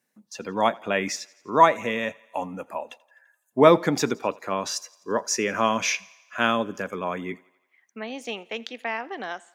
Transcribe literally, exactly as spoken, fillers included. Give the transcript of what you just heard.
to the right place, right here on the pod. Welcome to the podcast, Roxy and Harsh. How the devil are you? Amazing. Thank you for having us.